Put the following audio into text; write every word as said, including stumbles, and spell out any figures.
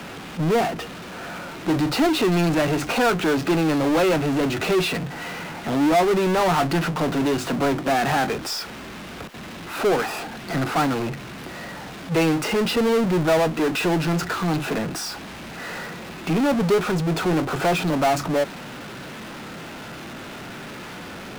Yet, the detention means that his character is getting in the way of his education, and we already know how difficult it is to break bad habits. Fourth, and finally, they intentionally develop their children's confidence. Do you know the difference between a professional basketball